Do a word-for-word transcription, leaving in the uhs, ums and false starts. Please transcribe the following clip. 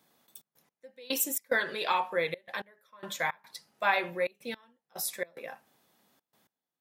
The base is currently operated under contract by Raytheon Australia.